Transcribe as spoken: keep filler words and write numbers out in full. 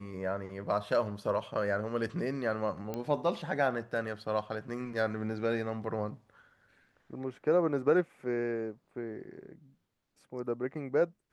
يعني بعشقهم صراحة، يعني هما الاتنين، يعني ما, ما بفضلش حاجة عن التانية بصراحة، الاتنين يعني بالنسبة لي نمبر وان. المشكله بالنسبه لي في في اسمه ايه ده، بريكنج باد.